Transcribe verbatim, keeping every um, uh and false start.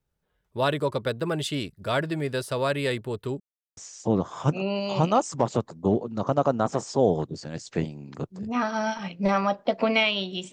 వారికొక పెద్దమనిషి గాడిదమీద సవారీ అయిపోతూ そうだ、はうーん。話す場所ってどうなかなかなさそうですよね、スペイン語っいて。やー、な、全くないです